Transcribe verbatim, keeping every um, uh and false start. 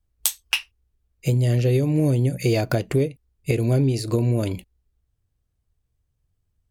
Enyanja y'omwonyo eya Katwe erimu amaizi g'omwonyo.